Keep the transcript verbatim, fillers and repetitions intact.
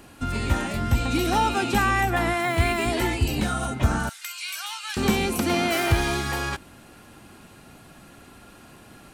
Jehovah Jireh, Jehovah Nissi.